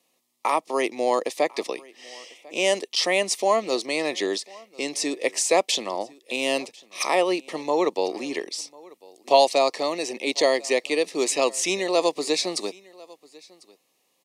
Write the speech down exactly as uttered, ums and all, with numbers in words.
operate more effectively, and transform those managers into exceptional and highly promotable leaders. Paul Falcone is an H R executive who has held senior level positions with